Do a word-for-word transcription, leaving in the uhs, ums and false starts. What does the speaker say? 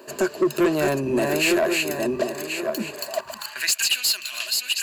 Tak úplně nevyšaš. Vystrčil jsem hlavesnož